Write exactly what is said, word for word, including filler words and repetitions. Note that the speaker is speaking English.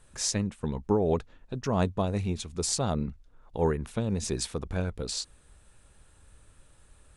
sent from abroad are dried by the heat of the sun, or in furnaces for the purpose.